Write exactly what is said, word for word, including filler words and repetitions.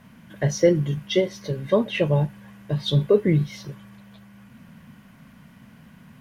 à celle de Jeste Ventura par son populisme.